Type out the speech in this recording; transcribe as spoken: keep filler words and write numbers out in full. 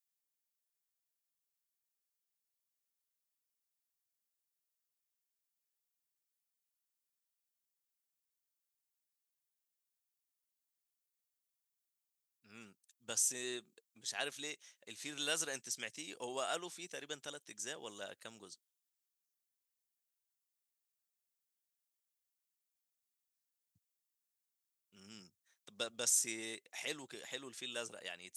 إمم، بس مش عارف ليه الفيل الأزرق أنتِ سمعتيه؟ هو قالوا فيه تقريبًا تلات أجزاء والّا كام جزء؟ إمم، ب بس حلو ك حلو الفيل الأزرق يعني